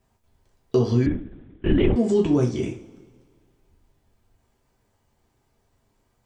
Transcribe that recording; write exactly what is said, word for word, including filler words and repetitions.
Rue Léon Vaudoyer.